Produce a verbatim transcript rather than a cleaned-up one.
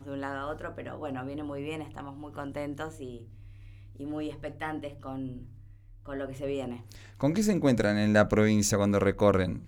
de un lado a otro, pero bueno, viene muy bien, estamos muy contentos y, y muy expectantes con, con lo que se viene. ¿Con qué se encuentran en la provincia cuando recorren?